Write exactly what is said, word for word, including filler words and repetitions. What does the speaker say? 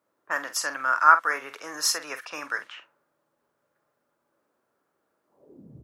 Independent cinema operated in the city of Cambridge.